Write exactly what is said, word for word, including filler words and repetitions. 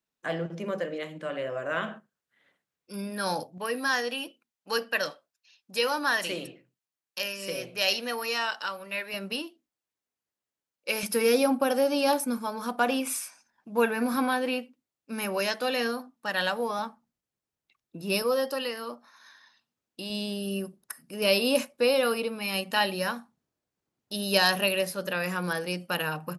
Al último terminas en Toledo, ¿verdad? No, voy a Madrid, voy, perdón, llego a Madrid, Sí, eh, de sí. ahí me voy a, a un Airbnb, estoy allá un par de días, nos vamos a París, volvemos a Madrid, me voy a Toledo para la boda, llego de Toledo y de ahí espero irme a Italia y ya regreso otra vez a Madrid para, pues,